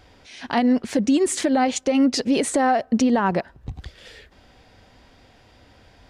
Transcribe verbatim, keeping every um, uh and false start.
ein Verdienst vielleicht denkt, wie ist da die Lage?